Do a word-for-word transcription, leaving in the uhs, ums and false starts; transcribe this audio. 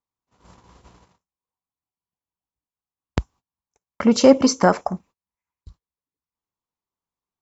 включай приставку